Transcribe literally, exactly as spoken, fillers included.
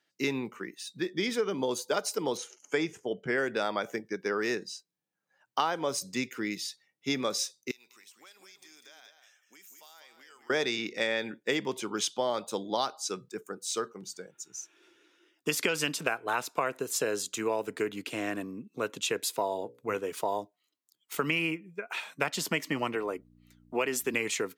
increase. Th- these are the most, that's the most faithful paradigm I think that there is. I must decrease, he must increase. When we do that, we find we're ready and able to respond to lots of different circumstances. This goes into that last part that says, do all the good you can and let the chips fall where they fall. For me, that just makes me wonder, like, what is the nature of